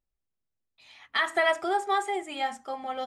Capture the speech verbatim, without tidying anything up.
Hasta las cosas más sencillas como los